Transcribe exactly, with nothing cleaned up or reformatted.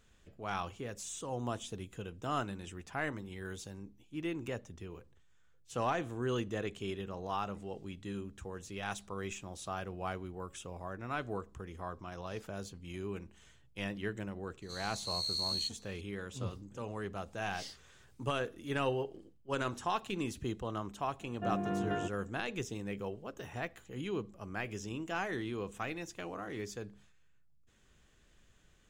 Wow, he had so much that he could have done in his retirement years, and he didn't get to do it. So I've really dedicated a lot of what we do towards the aspirational side of why we work so hard. And I've worked pretty hard my life, as have you, and, and you're going to work your ass off as long as you stay here, so don't worry about that. But, you know, when I'm talking to these people and I'm talking about the Deserve magazine, they go, what the heck? Are you a, a magazine guy? Are you a finance guy? What are you? I said,